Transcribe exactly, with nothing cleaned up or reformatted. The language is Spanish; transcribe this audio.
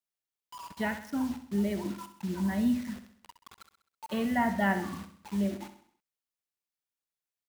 Jackson Lewis y una hija, Ella Daly Lewis.